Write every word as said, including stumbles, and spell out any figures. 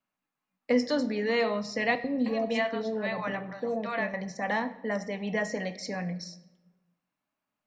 Estos vídeos serán enviados luego a la productora que realizará las debidas selecciones.